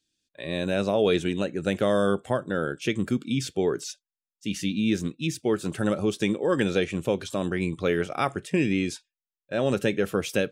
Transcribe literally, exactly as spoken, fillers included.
And as always, we'd like to thank our partner, Chicken Coop Esports. C C E is an esports and tournament hosting organization focused on bringing players opportunities that want to take their first step